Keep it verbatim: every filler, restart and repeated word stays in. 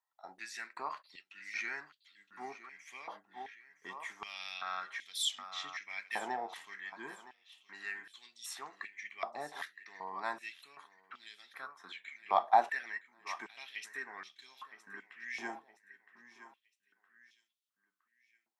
un deuxième corps qui est plus jeune, plus beau, plus fort, et tu vas, tu vas switcher, tu vas alterner entre les deux, mais il y a une condition que tu dois être dans l'un des corps tous les vingt-quatre, c'est-à-dire que tu dois alterner, tu peux pas rester dans le corps le plus jeune.